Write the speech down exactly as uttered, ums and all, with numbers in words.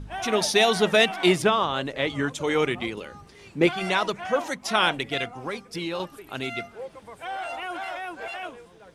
National sales event is on at your Toyota dealer, making now the perfect time to get a great deal on a